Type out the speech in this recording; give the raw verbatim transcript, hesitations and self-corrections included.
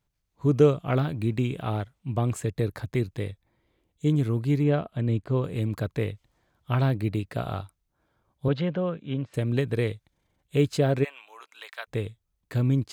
ᱦᱩᱫᱟᱹ ᱟᱲᱟᱜ ᱜᱤᱰᱤ ᱟᱨ ᱵᱟᱝ ᱥᱮᱴᱮᱨ ᱠᱷᱟᱹᱛᱤᱨᱛᱮ ᱤᱧ ᱨᱩᱜᱤ ᱨᱮᱭᱟᱜ ᱟᱹᱱᱟᱹᱭᱠᱟᱹᱣ ᱮᱢ ᱠᱟᱛᱮ ᱟᱲᱟᱜ ᱜᱤᱰᱤ ᱠᱟᱜᱼᱟ ᱚᱡᱮᱫᱚ ᱤᱧ ᱥᱮᱢᱞᱮᱫ ᱨᱮ ᱮᱭᱤᱪ ᱟᱨ ᱨᱮᱱ ᱢᱩᱲᱩᱫ ᱞᱮᱠᱟᱛᱮ ᱠᱟᱹᱢᱤᱧ